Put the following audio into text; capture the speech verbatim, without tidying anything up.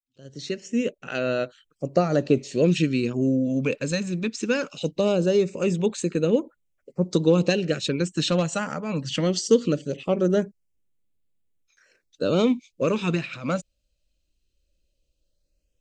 بتاعت الشيبسي آه، احطها على كتفي وامشي بيها، وازايز البيبسي بقى احطها زي في ايس بوكس كده اهو، احط جواها تلج عشان الناس تشربها ساقعه بقى، ما تشربهاش سخنه في الحر ده. تمام، واروح ابيعها مثلا.